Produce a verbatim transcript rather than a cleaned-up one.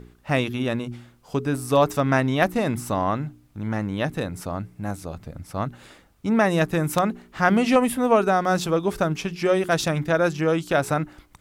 حقیقی یعنی خود ذات و منیت انسان، یعنی منیت انسان نه ذات انسان، این منیت انسان همه جا میتونه وارد عمل شه و گفتم چه جایی قشنگتر از جایی که اصلا